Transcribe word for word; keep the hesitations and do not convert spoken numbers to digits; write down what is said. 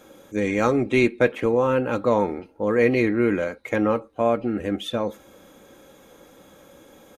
The young Di Pertuan Agong or any ruler cannot pardon himself.